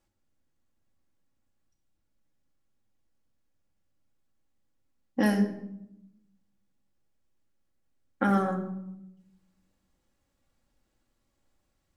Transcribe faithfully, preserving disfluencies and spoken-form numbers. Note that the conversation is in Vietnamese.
Ừ. Ờ.